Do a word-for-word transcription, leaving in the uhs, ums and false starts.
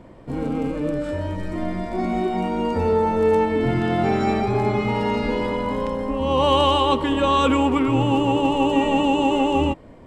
Как я люблю